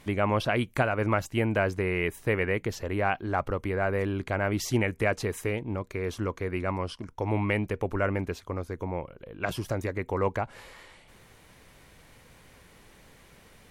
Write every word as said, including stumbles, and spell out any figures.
digamos, hay cada vez más tiendas de C B D, que sería la propiedad del cannabis sin el T H C, ¿no? Que es lo que, digamos, comúnmente, popularmente se conoce como la sustancia que coloca.